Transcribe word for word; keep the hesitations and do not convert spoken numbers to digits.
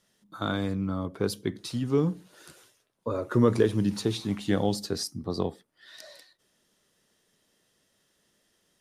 einer Perspektive. Oder können wir gleich mal die Technik hier austesten, pass auf.